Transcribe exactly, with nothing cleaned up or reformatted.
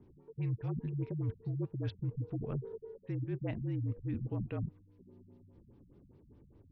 Hende op, der ligger nogle fugleposten på bordet. Selve vandet i mit liv rundt om.